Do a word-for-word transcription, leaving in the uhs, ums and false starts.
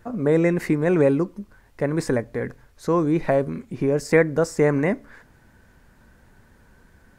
male and female value can be selected. So we have here set the same name.